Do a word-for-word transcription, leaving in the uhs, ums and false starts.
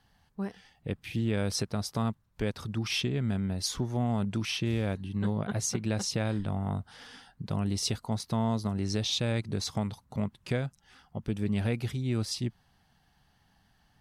Ouais. Et puis, euh, cet instant peut être douché, même souvent douché euh, d'une eau assez glaciale dans dans les circonstances, dans les échecs, de se rendre compte que on peut devenir aigri aussi